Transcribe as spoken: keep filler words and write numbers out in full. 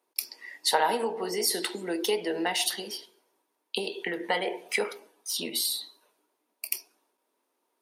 Sur la rive opposée se trouve le quai de Maastricht et le palais Curtius.